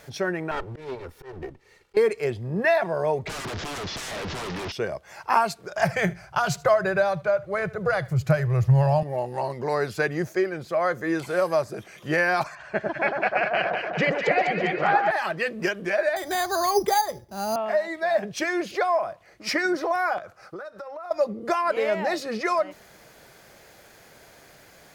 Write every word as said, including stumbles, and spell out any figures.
concerning not being offended. It is never okay to feel sorry for yourself. I, I started out that way at the breakfast table this morning. Wrong, wrong, wrong. Gloria said, "You feeling sorry for yourself?" I said, "Yeah." Just change it right now. That ain't never okay. Oh. Amen. Choose joy. Choose life. Let the love of God yeah. in. This is your...